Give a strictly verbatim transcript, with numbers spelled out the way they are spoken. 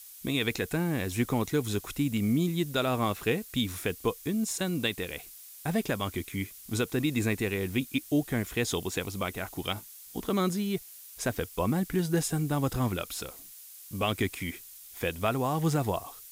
Mais avec le temps, à ce compte-là vous a coûté des milliers de dollars en frais, puis vous ne faites pas une scène d'intérêt. Avec la Banque Q, vous obtenez des intérêts élevés et aucun frais sur vos services bancaires courants. Autrement dit, ça fait pas mal plus de scènes dans votre enveloppe, ça. Banque Q, faites valoir vos avoirs.